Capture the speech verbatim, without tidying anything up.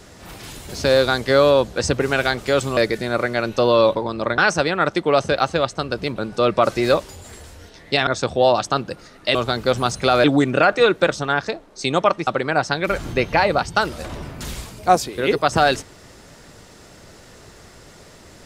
Ese ganqueo, ese primer ganqueo es uno que tiene Rengar en todo cuando Rengar. Ah, había un artículo hace, hace bastante tiempo en todo el partido. Y además se jugó bastante. En los ganqueos más clave. El win ratio del personaje, si no participa la primera sangre, decae bastante. Ah, sí. Creo que pasa del